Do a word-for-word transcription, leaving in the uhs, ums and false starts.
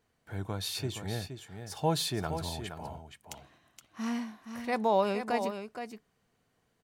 별과 시 중에 서시 낭송하고 싶어. 아, 그래 뭐 그래 여기까지 뭐 여기까지